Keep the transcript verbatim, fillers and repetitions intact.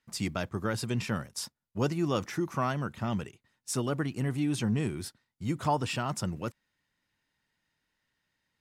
To you by Progressive Insurance. Whether you love true crime or comedy, celebrity interviews or news, you call the shots on what